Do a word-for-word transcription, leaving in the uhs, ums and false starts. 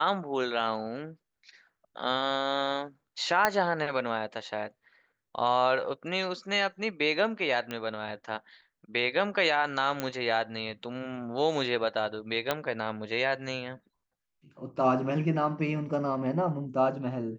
नाम भूल रहा हूँ। अ, शाहजहां ने बनवाया था शायद। और अपनी उसने अपनी बेगम के याद में बनवाया था। बेगम का याद नाम मुझे याद नहीं है, तुम वो मुझे बता दो, बेगम का नाम मुझे याद नहीं है। और ताजमहल के नाम पे ही उनका नाम है ना, मुमताज महल।